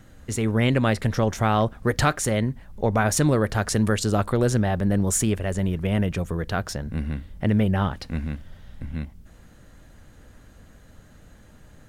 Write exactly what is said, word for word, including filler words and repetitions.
is a randomized controlled trial, Rituxan or biosimilar Rituxan versus ocrelizumab, and then we'll see if it has any advantage over Rituxan, mm-hmm. and it may not. Mm-hmm. Mm-hmm.